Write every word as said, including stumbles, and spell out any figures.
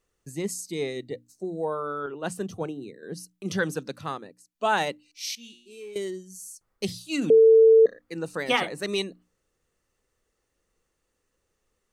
existed for less than twenty years in terms of the comics, but she is a huge in the franchise. Yeah. I mean,